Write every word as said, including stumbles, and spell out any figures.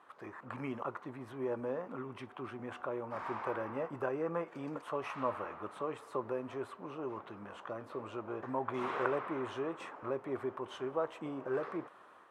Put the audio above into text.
tych gmin aktywizujemy ludzi, którzy mieszkają na tym terenie i dajemy im coś nowego, coś, co będzie służyło tym mieszkańcom, żeby mogli lepiej żyć, lepiej wypoczywać i lepiej